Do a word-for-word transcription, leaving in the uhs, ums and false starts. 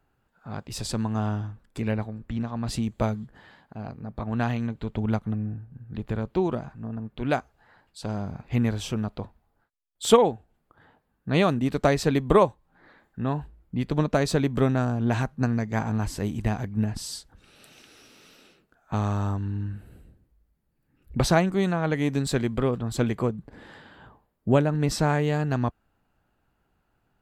at isa sa mga kilala kong pinakamasipag at uh, na pangunahing nagtutulak ng literatura, no, ng tula sa henerasyon na to. So, ngayon dito tayo sa libro, no? Dito muna tayo sa libro na lahat ng nag-aangas ay inaagnas. Um, basahin ko yung nakalagay dun sa libro, no, sa likod. Walang Mesaya na map-